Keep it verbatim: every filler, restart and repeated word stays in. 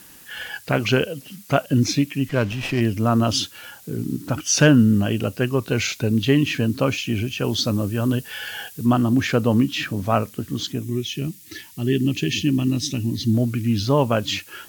Także ta encyklika dzisiaj jest dla nas tak cenna i dlatego też ten Dzień Świętości Życia ustanowiony ma nam uświadomić wartość ludzkiego życia, ale jednocześnie ma nas tak zmobilizować